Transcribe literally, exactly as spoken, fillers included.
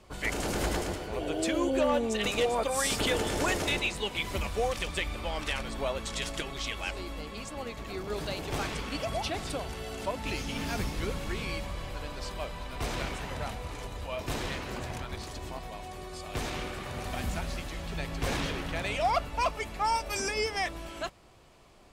One of the two guns, and he gets what? three kills with it. He's looking for the fourth. He'll take the bomb down as well. It's just Doji left. He's the one who could be a real danger factor. He gets checked on. Fogly, he had a good read, and in the smoke, and then was dancing around. Worked with him, and he managed to front well from the side. But it's actually do connect eventually, Kenny. Oh, we can't believe it!